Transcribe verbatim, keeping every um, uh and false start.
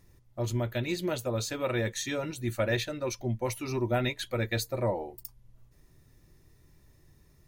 Els mecanismes de les seves reaccions difereixen dels compostos orgànics per aquesta raó.